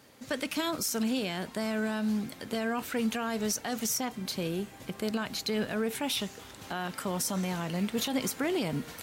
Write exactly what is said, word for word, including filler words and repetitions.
But the council here, they're um, they're offering drivers over seventy if they'd like to do a refresher uh, course on the island, which I think is brilliant.